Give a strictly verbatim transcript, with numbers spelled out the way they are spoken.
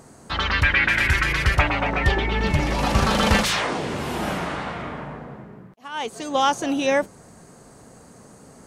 Hi, Sue Lawson here.